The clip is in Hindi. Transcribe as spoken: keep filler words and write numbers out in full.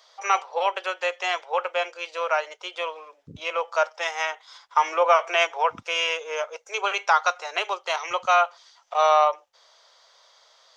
अपना वोट जो देते हैं, वोट बैंक की जो राजनीति जो ये लोग करते हैं, हम लोग अपने वोट के इतनी बड़ी ताकत है, नहीं बोलते हैं हम लोग का आ,